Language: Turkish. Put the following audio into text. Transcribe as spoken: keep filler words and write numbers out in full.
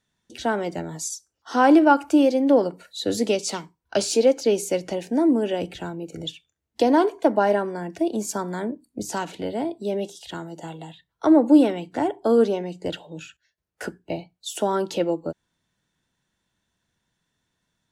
ikram edemez. Hali vakti yerinde olup sözü geçen aşiret reisleri tarafından mırra ikram edilir. Genellikle bayramlarda insanlar misafirlere yemek ikram ederler. Ama bu yemekler ağır yemekler olur. Kıbbe, soğan kebabı,